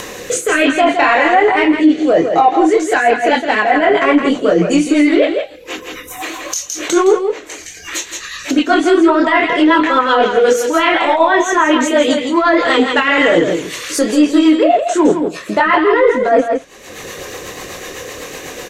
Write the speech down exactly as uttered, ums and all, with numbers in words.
Sides are parallel and equal. Opposite sides are parallel and equal. This will be true because you know that in a uh, square all sides are equal and parallel. So this will be true. Diagonals by